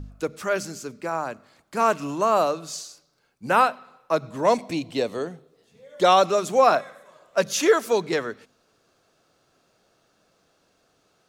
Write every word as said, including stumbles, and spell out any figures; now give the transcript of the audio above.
the presence of God. God loves not a grumpy giver. God loves what? A cheerful giver.